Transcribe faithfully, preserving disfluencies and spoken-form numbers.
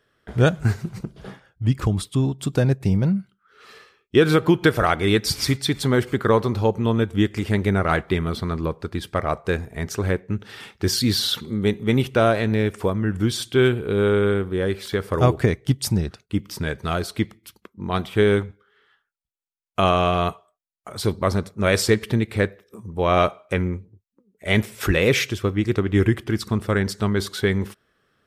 Ja. Wie kommst du zu deinen Themen? Ja, das ist eine gute Frage. Jetzt sitze ich zum Beispiel gerade und habe noch nicht wirklich ein Generalthema, sondern lauter disparate Einzelheiten. Das ist, wenn, wenn ich da eine Formel wüsste, äh, wäre ich sehr froh. Okay, gibt's nicht. Gibt's nicht. Na, es gibt manche, äh, also weiß nicht, neue Selbstständigkeit war ein ein Flash, das war wirklich, da habe ich die Rücktrittskonferenz damals gesehen,